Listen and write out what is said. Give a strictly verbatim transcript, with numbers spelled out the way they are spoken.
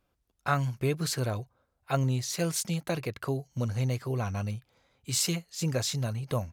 आं बे बोसोराव आंनि सेल्सनि टारगेटखौ मोनहैनायखौ लानानै इसे जिंगा सिनानै दं।